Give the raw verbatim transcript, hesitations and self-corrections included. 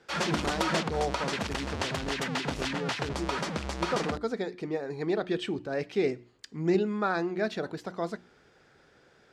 manca dopo aver seguito il mio servizio. Ricordo una cosa che, che, mi, che mi era piaciuta è che nel manga c'era questa cosa